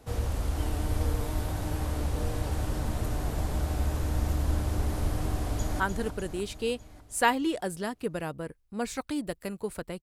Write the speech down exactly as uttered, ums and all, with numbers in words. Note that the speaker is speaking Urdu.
آندھرا پردیش کے ساحلی اضلاع کے برابر مشرقی دکن کو فتح